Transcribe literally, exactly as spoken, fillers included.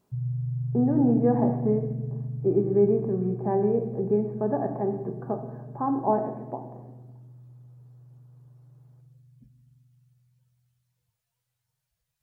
Indonesia has said it is ready to retaliate against further attempts to curb palm oil exports.